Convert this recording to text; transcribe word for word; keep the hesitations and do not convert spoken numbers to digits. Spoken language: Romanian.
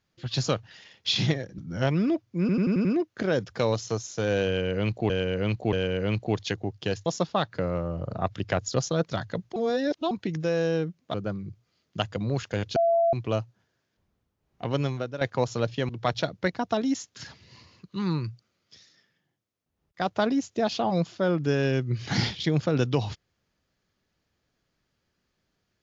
procesor. Și nu, nu cred că o să se încurce, încurce, încurce cu chestii. O să facă aplicații, o să le treacă. Păi, e un pic de... Vedem dacă mușcă, ce se întâmplă. Având în vedere că o să le fie după aceea... Pe Catalyst... Hmm, Catalyst e așa un fel de... și un fel de două.